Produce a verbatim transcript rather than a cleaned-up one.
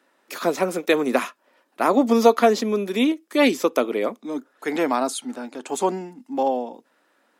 격한 상승 때문이다. 라고 분석한 신문들이 꽤 있었다 그래요. 굉장히 많았습니다. 그러니까 조선 뭐